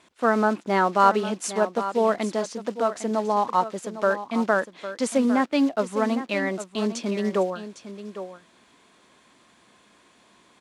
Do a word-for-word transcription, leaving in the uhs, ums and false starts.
For a month now, Bobby had swept the floor and dusted the books in the law office of Bert and Bert, to say nothing of running errands and tending door.